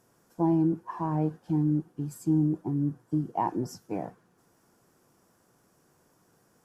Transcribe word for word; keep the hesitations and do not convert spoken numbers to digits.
Flame high can be seen in the atmosphere.